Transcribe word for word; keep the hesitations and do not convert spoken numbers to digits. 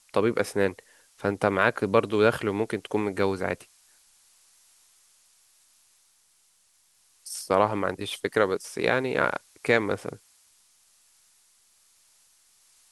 طبيب اسنان، فانت معاك برضو دخل وممكن تكون متجوز عادي. الصراحة ما عنديش فكرة، بس يعني ع- كام مثلا؟